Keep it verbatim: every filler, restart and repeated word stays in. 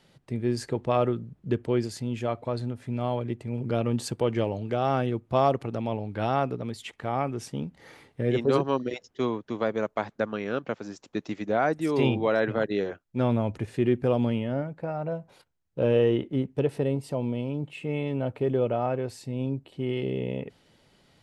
Tem vezes que eu paro depois, assim, já quase no final, ali tem um lugar onde você pode alongar, e eu paro para dar uma alongada, dar uma esticada, assim. E aí E depois eu... normalmente tu, tu vai pela parte da manhã para fazer esse tipo de atividade ou o Sim, horário sim. varia? Não, não, eu prefiro ir pela manhã, cara. É, e preferencialmente naquele horário, assim, que